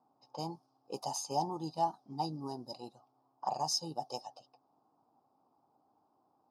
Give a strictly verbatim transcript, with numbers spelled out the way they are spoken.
irten eta Zeanurira nahi nuen berriro, arrazoi bategatik.